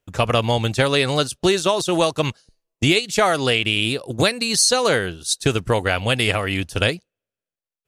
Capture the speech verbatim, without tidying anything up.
We'll cover it up momentarily. And let's please also welcome the H R lady, Wendy Sellers, to the program. Wendy, how are you today?